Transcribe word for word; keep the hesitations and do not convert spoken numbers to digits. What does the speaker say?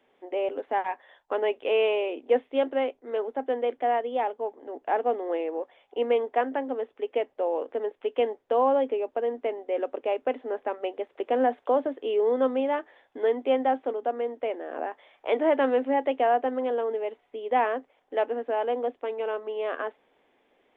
de él. O sea, cuando eh, yo siempre me gusta aprender cada día algo algo nuevo y me encantan que me explique todo, que me expliquen todo y que yo pueda entenderlo, porque hay personas también que explican las cosas y uno mira, no entiende absolutamente nada. Entonces también fíjate que ahora también en la universidad la profesora de lengua española mía